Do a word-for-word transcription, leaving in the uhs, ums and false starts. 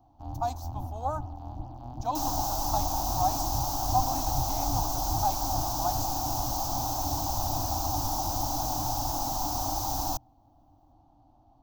types before. Joseph was a type of Christ. Some believe that Daniel was a type of Christ.